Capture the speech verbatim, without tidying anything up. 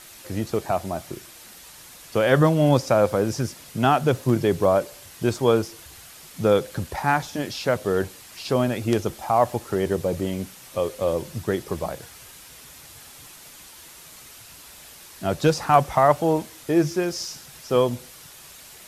because you took half of my food. So everyone was satisfied. This is not the food they brought. This was the compassionate shepherd showing that he is a powerful creator by being a, a great provider. Now, just how powerful is this? So